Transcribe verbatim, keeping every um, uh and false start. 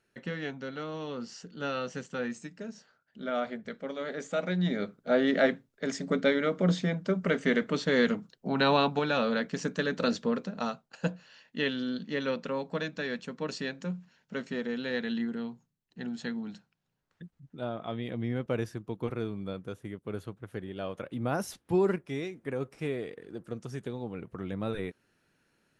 Que viendo los, las estadísticas, la gente por lo está reñido. Hay, hay, el cincuenta y uno por ciento prefiere poseer una van voladora que se teletransporta. Ah, y el, y el otro cuarenta y ocho por ciento prefiere leer el libro en un segundo. A, a mí, a mí me parece un poco redundante, así que por eso preferí la otra. Y más porque creo que de pronto sí tengo como el problema